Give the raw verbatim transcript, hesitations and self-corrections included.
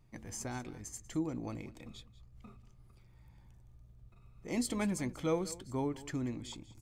and the saddle is two and one eighth inch. The instrument is an enclosed gold tuning machine.